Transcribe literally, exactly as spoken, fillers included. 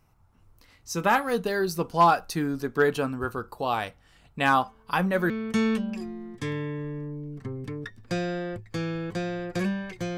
So that right there is the plot to The Bridge on the River Kwai. Now, I've never...